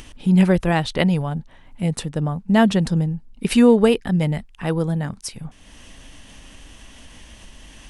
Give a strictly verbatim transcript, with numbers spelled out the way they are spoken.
"He never thrashed anyone," answered the monk. "Now, gentlemen, if you will wait a minute, I will announce you."